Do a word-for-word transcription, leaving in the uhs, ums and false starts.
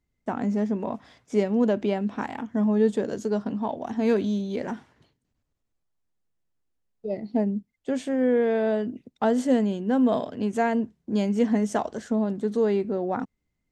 讲一些什么节目的编排啊，然后我就觉得这个很好玩，很有意义啦。对，很就是，而且你那么你在年纪很小的时候，你就做一个晚。